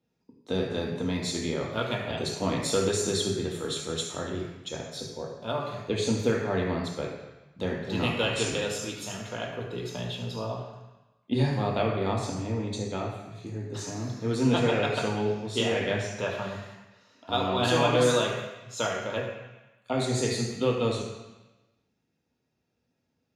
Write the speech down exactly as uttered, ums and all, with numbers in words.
the, the, the main studio okay. at this point. So this this would be the first first party Jet support. Oh, okay. There's some third party ones, but they're, they're Do you think that could get a sweet soundtrack with the expansion as well? Yeah, well, that would be awesome. Hey, when you take off, if you heard the sound, it was in the trailer, so we'll, we'll see. Yeah, I guess definitely. Um, um, so I was like, sorry, go ahead. I was gonna say so those.